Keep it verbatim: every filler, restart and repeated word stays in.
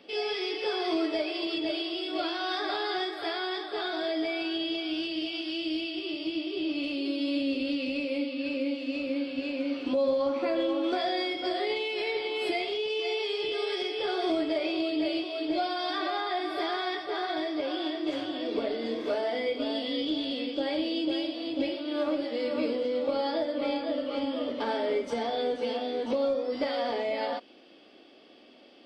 Jami Moulaya